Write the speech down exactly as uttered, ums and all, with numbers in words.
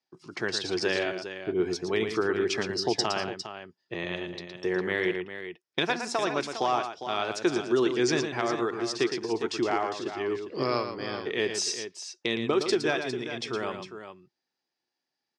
returns to Hosea, who has been waiting for her to return this whole time, and they're married. And if that doesn't sound like much plot, uh, that's because it really isn't. However, this takes over two hours to do. Oh man, it's and most of that in the interim